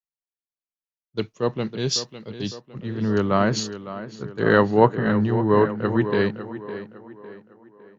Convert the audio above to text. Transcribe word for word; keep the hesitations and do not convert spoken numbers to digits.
The problem is that they don't even realize that they are walking a new road every day.